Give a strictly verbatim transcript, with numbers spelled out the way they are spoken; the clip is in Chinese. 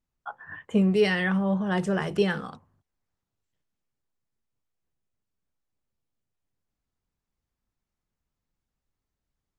停电，然后后来就来电了。